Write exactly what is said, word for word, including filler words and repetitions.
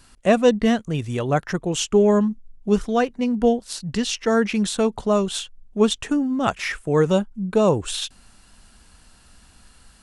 Evidently the electrical storm, with lightning bolts discharging so close, was too much for the ghost.